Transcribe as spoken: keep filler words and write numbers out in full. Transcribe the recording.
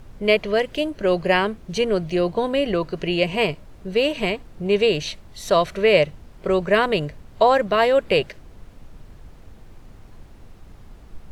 Networking programme जिन उद्योगों में लोकप्रिय हैं, वे हैं निवेश, सॉफ्टवेयर, प्रोग्रामिंग और बायोटेक।